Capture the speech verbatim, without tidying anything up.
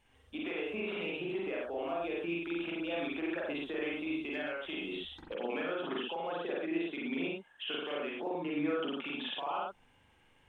I περαιτή συνεχίζεται ακόμα γιατί υπήρχε μια μικρή καθυστέρηση στην έναρξή της. Επομένως, βρισκόμαστε αυτή τη στιγμή στο κρατικό μνημείο του King's Park,